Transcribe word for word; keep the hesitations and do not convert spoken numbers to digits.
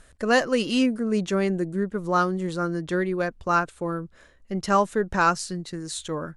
Galletly eagerly joined the group of loungers on the dirty, wet platform, and Telford passed into the store.